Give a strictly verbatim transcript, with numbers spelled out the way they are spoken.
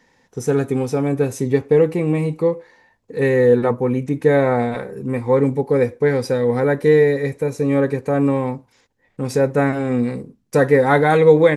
Entonces, lastimosamente, así yo espero que en México eh, la política mejore un poco después. O sea, ojalá que esta señora que está no, no sea tan, o sea, que haga algo bueno.